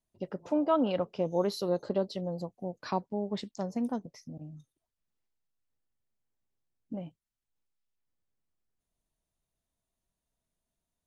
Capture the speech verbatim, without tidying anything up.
이게 그 풍경이 이렇게 머릿속에 그려지면서 꼭 가보고 싶다는 생각이 드네요. 네.